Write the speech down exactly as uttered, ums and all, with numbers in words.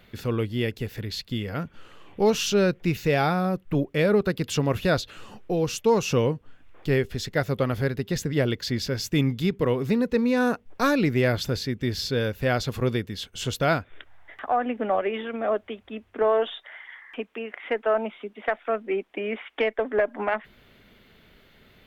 μυθολογία και θρησκεία ως τη θεά του έρωτα και της ομορφιάς. Ωστόσο, και φυσικά θα το αναφέρετε και στη διάλεξή σας, στην Κύπρο δίνεται μια άλλη διάσταση της θεάς Αφροδίτης, σωστά? Όλοι γνωρίζουμε ότι η Κύπρος υπήρξε το νησί της Αφροδίτης και το βλέπουμε